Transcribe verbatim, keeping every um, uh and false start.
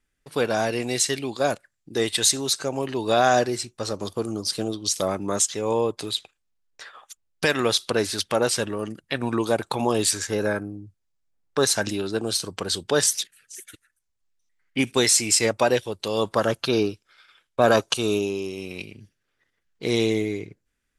fuera a dar en ese lugar. De hecho, si buscamos lugares y pasamos por unos que nos gustaban más que otros, pero los precios para hacerlo en en un lugar como ese eran pues salidos de nuestro presupuesto. Y pues sí se aparejó todo para que, para que eh,